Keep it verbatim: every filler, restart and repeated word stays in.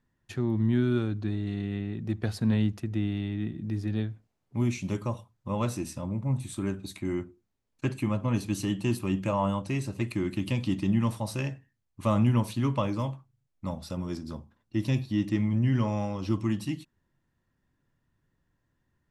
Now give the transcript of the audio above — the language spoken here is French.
au mieux des, des personnalités des, des élèves. Oui, je suis d'accord. En vrai, c'est c'est un bon point que tu soulèves parce que le fait que maintenant les spécialités soient hyper orientées, ça fait que quelqu'un qui était nul en français, enfin nul en philo par exemple, non, c'est un mauvais exemple. Quelqu'un qui était nul en géopolitique,